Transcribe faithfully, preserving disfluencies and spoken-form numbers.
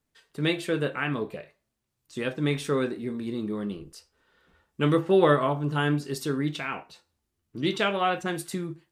to make sure that I'm okay. So you have to make sure that you're meeting your needs. Number four, oftentimes, is to reach out. Reach out a lot of times to